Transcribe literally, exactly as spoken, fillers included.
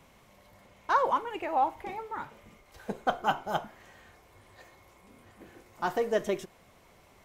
Oh, I'm going to go off camera. I think that takes